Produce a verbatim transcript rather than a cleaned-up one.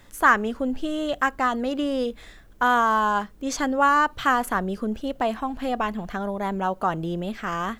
สามีคุณพี่อาการไม่ดีอ่าดิฉันว่าพาสามีคุณพี่ไปห้องพยาบาลของทางโรงแรมเราก่อนดีไหมคะ